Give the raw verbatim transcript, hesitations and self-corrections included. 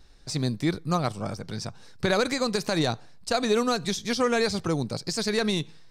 sin mentir, no hagas ruedas de prensa. Pero a ver qué contestaría. Xavi, del uno a... yo, yo solo le haría esas preguntas. Esa sería mi,